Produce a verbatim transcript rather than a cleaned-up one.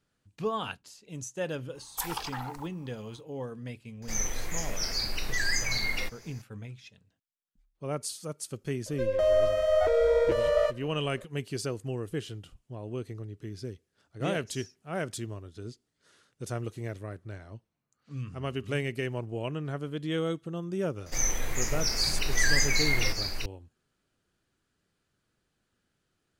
But instead of switching windows or making windows smaller, I can push down for information. Well, that's that's for P C users, isn't it? If you, if you want to like make yourself more efficient while working on your P C, like yes. I have two, I have two monitors that I'm looking at right now. Mm. I might be playing a game on one and have a video open on the other, but that's it's not a gaming platform.